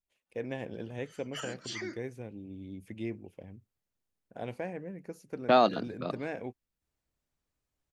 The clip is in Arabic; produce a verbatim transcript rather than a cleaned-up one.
كأن اللي هيكسب مثلا هياخد الجايزة اللي في جيبه، فاهم؟ انا فاهم يعني قصة ال- ال- فعلا فعلا. الانتماء.